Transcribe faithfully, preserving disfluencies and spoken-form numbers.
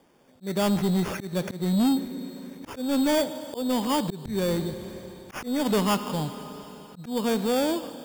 Mesdames et messieurs de l'Académie, se nommait Honorat de Bueil, seigneur de Racan, doux rêveur,